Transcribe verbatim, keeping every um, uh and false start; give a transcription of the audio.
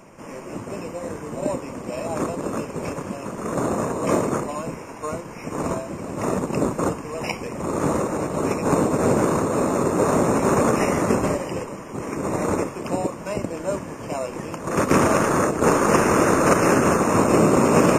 It's been a very rewarding day. I love it in uh, time approach uh, to everything. We support mainly local charities.